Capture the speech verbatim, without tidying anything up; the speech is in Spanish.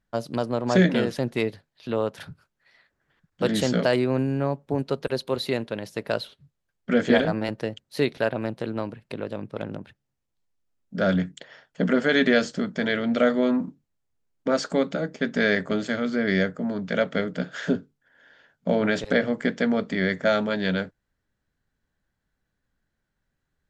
Más, más normal Sí, que no. sentir lo otro. Listo. Ochenta y uno punto tres por ciento en este caso. ¿Prefiere? Claramente, sí, claramente el nombre, que lo llamen por el nombre. Dale. ¿Qué preferirías tú? ¿Tener un dragón mascota que te dé consejos de vida como un terapeuta? ¿O un Ok. espejo que te motive cada mañana?